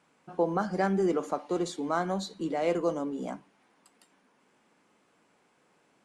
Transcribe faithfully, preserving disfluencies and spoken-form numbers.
campo más grande de los factores humanos y la ergonomía.